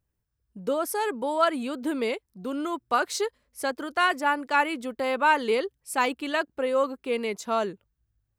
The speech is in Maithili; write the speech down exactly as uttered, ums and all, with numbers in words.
दोसर बोअर युद्धमे दुनू पक्ष शत्रुता जानकारी जुटयबा लेल साइकिलक प्रयोग कयने छल।